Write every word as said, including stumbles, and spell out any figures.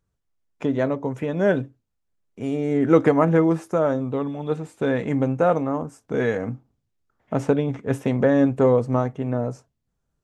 que ya no confía en él. Y lo que más le gusta en todo el mundo es este inventar, ¿no? Este hacer in- este inventos, máquinas.